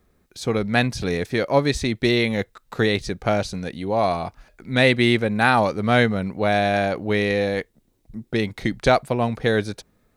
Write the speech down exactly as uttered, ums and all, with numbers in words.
sort of mentally, if you're obviously being a creative person that you are, maybe even now at the moment where we're being cooped up for long periods of time,